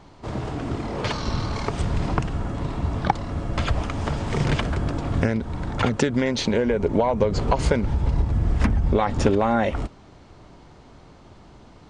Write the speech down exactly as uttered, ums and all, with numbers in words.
And I did mention earlier that wild dogs often like to lie.